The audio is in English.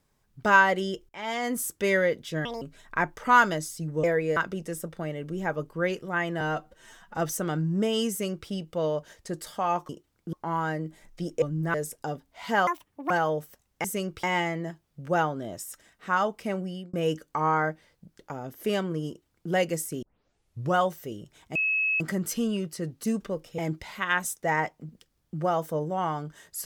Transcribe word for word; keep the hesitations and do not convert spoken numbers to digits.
body, and spirit journey. I promise you will not be disappointed. We have a great lineup of some amazing people to talk on the illness of health, wealth, and wellness. How can we make our uh, family legacy wealthy and, and continue to duplicate and pass that wealth along so